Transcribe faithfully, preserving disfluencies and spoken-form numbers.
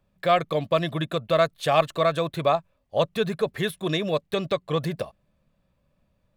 Card କମ୍ପାନୀଗୁଡ଼ିକ ଦ୍ୱାରା charge କରାଯାଉଥିବା ଅତ୍ୟଧିକ ଫିସ୍‌କୁ ନେଇ ମୁଁ ଅତ୍ୟନ୍ତ କ୍ରୋଧିତ।